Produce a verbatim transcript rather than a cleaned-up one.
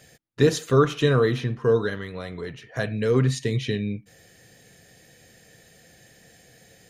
This first-generation programming language had no distinction